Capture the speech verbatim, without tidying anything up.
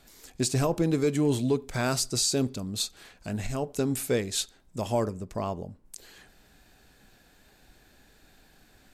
is to help individuals look past the symptoms and help them face the heart of the problem.